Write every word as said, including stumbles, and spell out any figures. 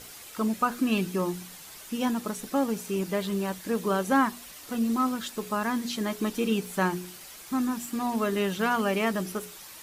кому похмелью. Яна просыпалась и, даже не открыв глаза, понимала, что пора начинать материться. Она снова лежала рядом со